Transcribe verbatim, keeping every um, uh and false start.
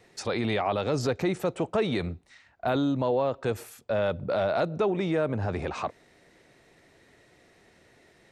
الإسرائيلي على غزة، كيف تقيم المواقف الدولية من هذه الحرب؟